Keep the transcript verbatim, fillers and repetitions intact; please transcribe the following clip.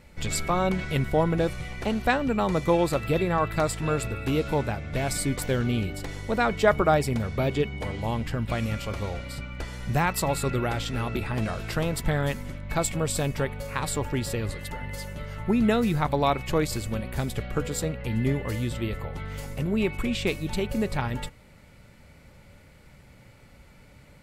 Just fun, informative, and founded on the goals of getting our customers the vehicle that best suits their needs without jeopardizing their budget or long-term financial goals. That's also the rationale behind our transparent, customer-centric, hassle-free sales experience. We know you have a lot of choices when it comes to purchasing a new or used vehicle, and we appreciate you taking the time to